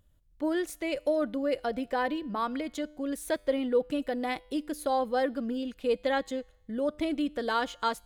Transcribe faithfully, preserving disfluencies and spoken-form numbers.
पुलस ते होर दुए अधिकारी मामले च कुल सत्तरें लोकें कन्नै इक सौ वर्ग मील खेतरा च लोथें दी तलाश आस्तै